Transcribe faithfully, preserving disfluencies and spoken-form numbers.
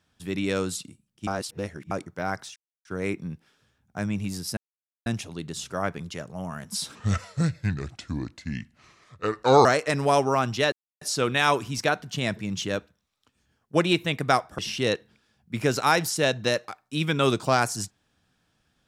videos, you guys better out your back straight. And I mean, he's essentially describing Jet Lawrence. You know, to a T. And, all right. And while we're on Jet, so now he's got the championship. What do you think about shit? Because I've said that even though the class is